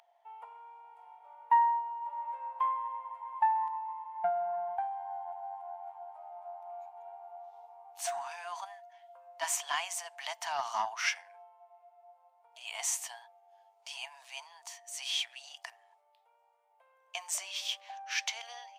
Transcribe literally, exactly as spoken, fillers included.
Zu hören das leise Blätterrauschen, die Äste, die im Wind sich wiegen, in sich still